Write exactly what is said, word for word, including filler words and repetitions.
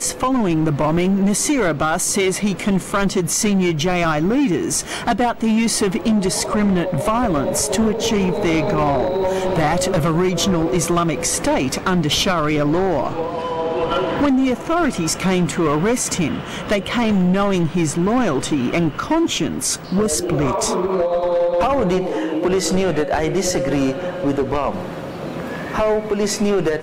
Following the bombing, Nasir Abbas says he confronted senior J I leaders about the use of indiscriminate violence to achieve their goal, that of a regional Islamic state under Sharia law. When the authorities came to arrest him, they came knowing his loyalty and conscience were split. How did police knew that I disagree with the bomb? How police knew that